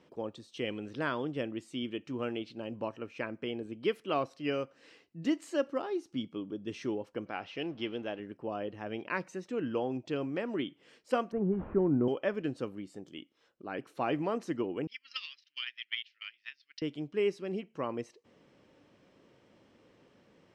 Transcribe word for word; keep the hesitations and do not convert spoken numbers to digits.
Qantas Chairman's Lounge and received a two hundred eighty-nine bottle of champagne as a gift last year, did surprise people with the show of compassion, given that it required having access to a long-term memory, something he's shown no evidence of recently, like five months ago when he was asked why the rate rises were taking place when he'd promised